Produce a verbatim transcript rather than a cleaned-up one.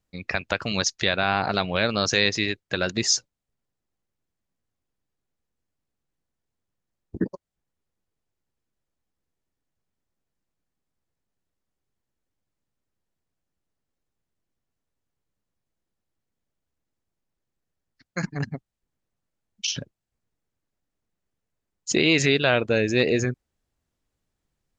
Me encanta como espiar a, a la mujer, no sé si te la has visto. Sí, sí, la verdad, ese, ese,